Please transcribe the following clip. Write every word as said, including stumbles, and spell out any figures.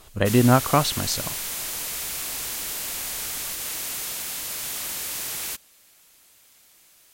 but I did not cross myself.